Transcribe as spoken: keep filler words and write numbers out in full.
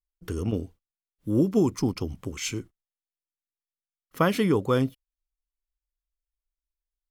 德牧无不注重布施。凡是有关